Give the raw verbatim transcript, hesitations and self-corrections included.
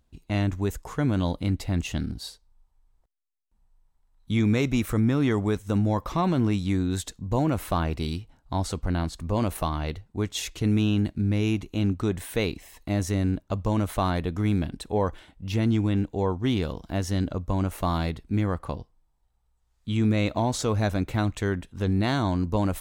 and with criminal intentions. You may be familiar with the more commonly used bona fide, also pronounced bona fide, which can mean made in good faith, as in a bona fide agreement, or genuine or real, as in a bona fide miracle. You may also have encountered the noun bona